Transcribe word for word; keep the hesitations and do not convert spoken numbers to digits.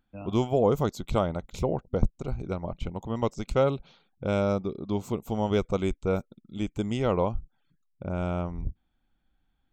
Ja. Och då var ju faktiskt Ukraina klart bättre i den matchen. De kommer mötas ikväll. Eh, då då får, får man veta lite, lite mer då. Eh,